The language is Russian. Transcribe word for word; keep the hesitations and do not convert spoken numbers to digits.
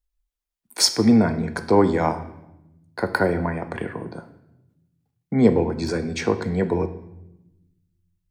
Вспоминание, кто я, какая моя природа. Не было дизайна человека, не было